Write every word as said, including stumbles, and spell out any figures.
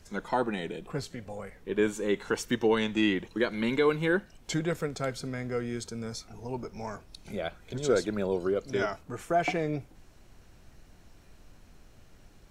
And they're carbonated. Crispy boy. It is a crispy boy indeed. We got mango in here. Two different types of mango used in this. A little bit more. Yeah. Can it's you just, uh, give me a little re-up too? Yeah. Refreshing.